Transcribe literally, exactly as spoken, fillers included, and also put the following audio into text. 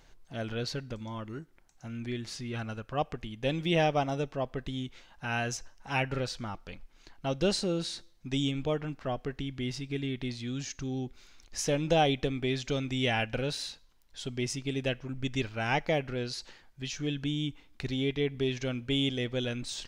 I'll reset the model and we'll see another property. Then we have another property as address mapping. Now this is the important property. Basically it is used to send the item based on the address. So basically that will be the rack address, which will be created based on bay, label and